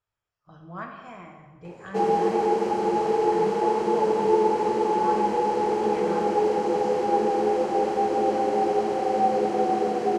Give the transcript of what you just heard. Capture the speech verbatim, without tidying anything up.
On one hand, they unite.